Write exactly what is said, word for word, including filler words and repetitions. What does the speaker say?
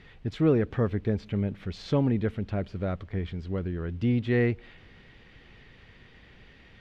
It's really a perfect instrument for so many different types of applications, whether you're a D J,